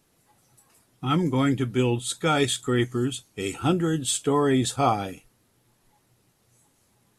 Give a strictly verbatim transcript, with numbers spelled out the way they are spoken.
I'm going to build skyscrapers a hundred stories high.